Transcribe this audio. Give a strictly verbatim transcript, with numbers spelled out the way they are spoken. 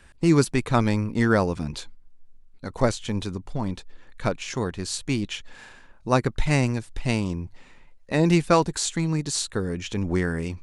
He was becoming irrelevant. A question to the point cut short his speech, like a pang of pain, and he felt extremely discouraged and weary.